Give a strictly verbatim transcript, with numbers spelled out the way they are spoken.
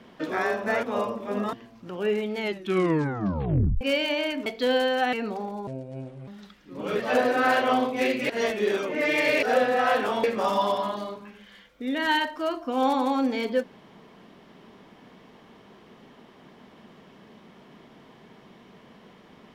Avec autrement, brunette, guébette et mon. Brute allons, guébette, allons, aimant. La coconne est de.